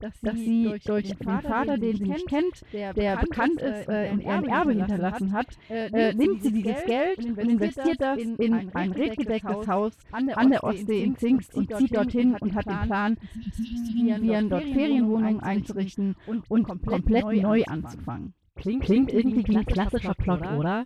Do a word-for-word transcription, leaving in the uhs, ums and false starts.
dass sie, dass sie durch, durch den Vater, Vater den sie nicht kennt, der, der bekannt ist, äh, in ihren Erbe hinterlassen hat, äh, nimmt sie dieses Geld und investiert das in, in ein redgedecktes Haus an der, an der Ostsee in Zingst und zieht dorthin und hat den Plan, Viren dort Ferienwohnungen einzurichten und, und komplett neu anzufangen. Klingt, Klingt irgendwie wie ein klassischer Plot, oder?